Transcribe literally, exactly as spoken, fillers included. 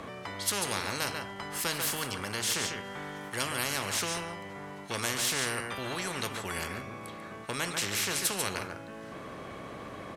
做完了吩咐你们的事，仍然要说，我们是无用的仆人，我们只是做了